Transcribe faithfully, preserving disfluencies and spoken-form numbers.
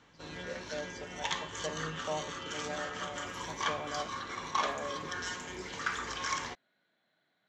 Sì, beh, insomma, ringraziarmi un po' perché lei è una una buona, ehm